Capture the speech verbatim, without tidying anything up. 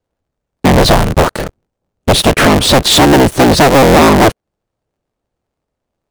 In his own book, Mister Trump said so many things that were wrong with